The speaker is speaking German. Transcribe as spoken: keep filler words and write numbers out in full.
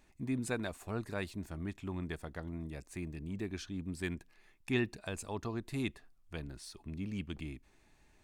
in dem seine erfolgreichen Vermittlungen der vergangenen Jahrzehnte niedergeschrieben sind, gilt als Autorität, wenn es um die Liebe geht.